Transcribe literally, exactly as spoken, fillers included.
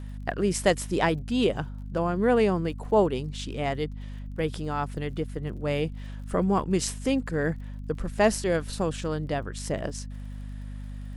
At least that's the idea, though I'm really only quoting," she added, breaking off in a different way, "from what Miss Thinker, the professor of social endeavor, says.